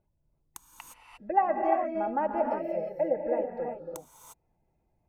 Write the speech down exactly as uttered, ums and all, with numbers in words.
Blaade mama ɖe eve ele bla etɔ̃.